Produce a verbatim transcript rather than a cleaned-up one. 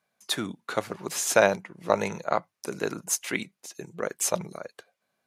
Two covered with sand running up the little street in bright sunlight.